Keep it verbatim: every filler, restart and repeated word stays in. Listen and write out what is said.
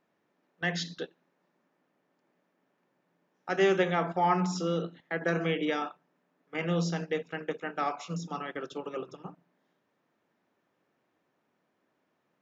Next అదేవిధంగా fonts, header media, menus and different different options మనం ఇక్కడ చూడగలుగుతున్నాం.